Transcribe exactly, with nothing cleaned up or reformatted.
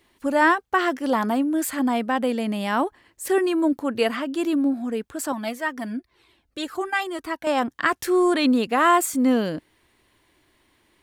गथ'फोरा बाहागो लानाय मोसानाय बादायलायनायाव सोरनि मुंखौ देरहागिरि महरै फोसावनाय जागोन, बेखौ नायनो थाखाय आं आथुरै नेगासिनो!